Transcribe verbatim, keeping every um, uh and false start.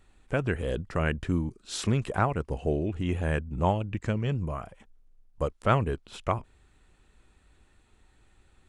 Featherhead tried to slink out at the hole he had gnawed to come in by, but found it stopped.